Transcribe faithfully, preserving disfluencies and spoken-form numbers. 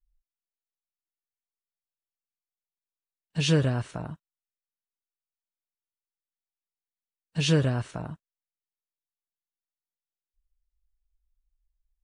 Żyrafa. Żyrafa.